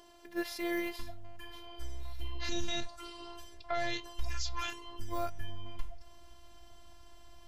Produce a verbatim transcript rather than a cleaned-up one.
this series? Alright, guess what? What?